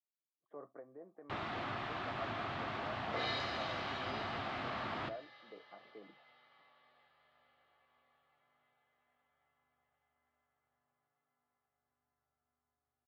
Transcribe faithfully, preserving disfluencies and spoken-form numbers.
sorprendentemente es capaz de de Argelia.